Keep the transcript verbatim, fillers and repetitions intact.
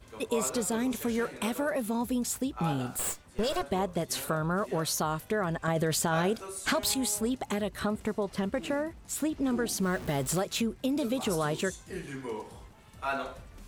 is designed for your ever-evolving sleep needs. Need a bed that's firmer or softer on either side? Helps you sleep at a comfortable temperature? Sleep Number smart beds let you individualize your...